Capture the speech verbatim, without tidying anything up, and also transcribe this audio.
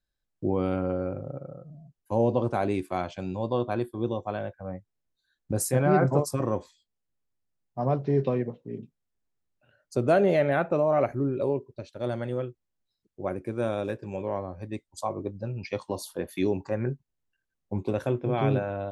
و فهو ضاغط عليه، فعشان هو ضاغط عليه فبيضغط علي انا كمان. بس يعني انا اكيد. عرفت هو اتصرف. عملت ايه طيب؟ احكي لي. صدقني يعني قعدت ادور على حلول. الاول كنت هشتغلها مانيوال، وبعد كده لقيت الموضوع هيدك وصعب جدا، مش هيخلص في, في يوم كامل. قمت دخلت بقى على اكيد.